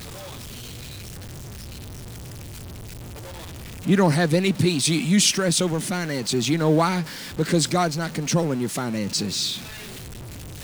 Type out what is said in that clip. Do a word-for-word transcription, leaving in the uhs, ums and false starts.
You don't have any peace. You, you stress over finances. You know why? Because God's not controlling your finances.